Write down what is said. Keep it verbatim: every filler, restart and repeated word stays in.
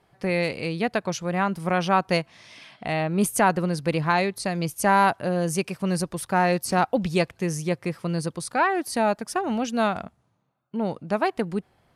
Є також варіант вражати місця, де вони зберігаються, місця, з яких вони запускаються, об'єкти, з яких вони запускаються. Так само можна, ну, давайте будь